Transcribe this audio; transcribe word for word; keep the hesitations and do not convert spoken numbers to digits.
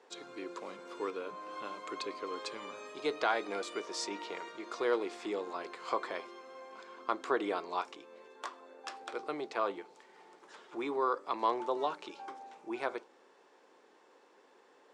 viewpoint for that uh, particular tumor. You get diagnosed with a C CAM, you clearly feel like, okay, I'm pretty unlucky. But let me tell you, we were among the lucky. We have a